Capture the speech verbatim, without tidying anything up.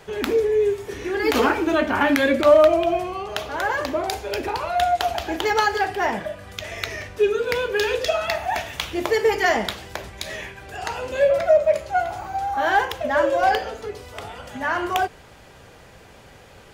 क्यों नहीं बांध रखा है मेरे को? बांध रखा है। किसने बांध रखा है? किसने भेजा है? किसने भेजा है? नाम नहीं बता सकता। हाँ? नाम बोल, नाम बोल।